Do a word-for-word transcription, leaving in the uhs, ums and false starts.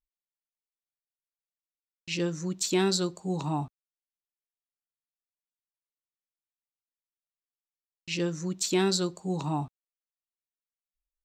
Je vous tiens au courant. Je vous tiens au courant.